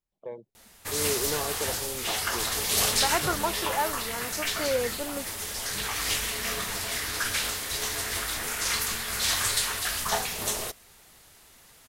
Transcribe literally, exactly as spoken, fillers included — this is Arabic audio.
فاهم. ايه ايه نوعية الافلام اللي بتحبيها؟ بحب المصري قوي، يعني شفت فيلم